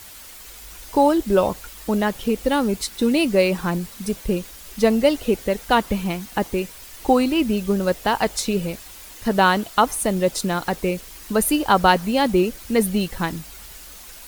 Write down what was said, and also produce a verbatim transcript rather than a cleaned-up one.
ਕੋਲ ਬਲਾਕ ਉਨ੍ਹਾਂ ਖੇਤਰਾਂ ਵਿੱਚ ਚੁਣੇ ਗਏ ਹਨ ਜਿੱਥੇ ਜੰਗਲ ਖੇਤਰ ਘੱਟ ਹੈ ਅਤੇ ਕੋਇਲੇ ਦੀ ਗੁਣਵੱਤਾ ਅੱਛੀ ਹੈ, ਖਦਾਨ ਅਵਸੰਰਚਨਾ ਅਤੇ ਵੱਸੀ ਆਬਾਦੀਆਂ ਦੇ ਨਜ਼ਦੀਕ ਹਨ।